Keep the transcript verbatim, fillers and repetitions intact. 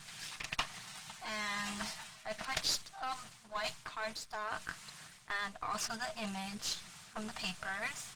and I punched um, white cardstock and also the image from the papers.